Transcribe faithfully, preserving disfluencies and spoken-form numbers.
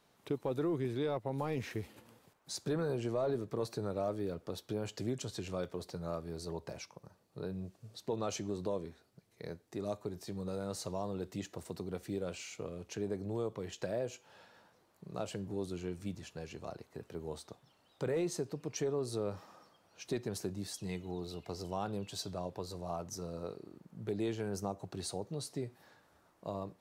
To je pa drugi, izgleda pa manjši. Spremljanje živali v prosti naravi ali pa spremljanje številčnosti živali v prosti naravi je zelo težko. Sploh v naših gozdovih. Ti lahko recimo, da na savano letiš pa fotografiraš črede gnujev pa jih šteješ, v našem gozdu že vidiš ne živali, ker je pregosto. Prej se je to počelo z štetjem sledi v snegu, z opazovanjem, če se da opazovati, z beleženjem znakov prisotnosti.